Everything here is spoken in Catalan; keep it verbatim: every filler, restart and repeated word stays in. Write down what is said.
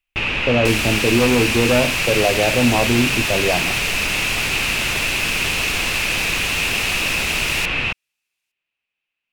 Per a la infanteria lleugera per la guerra mòbil italiana.